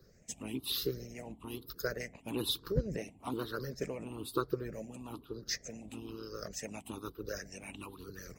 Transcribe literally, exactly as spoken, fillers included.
Aici e un proiect care răspunde angajamentelor statului român atunci când am semnat tratatul de aderare la Uniunea Europeană.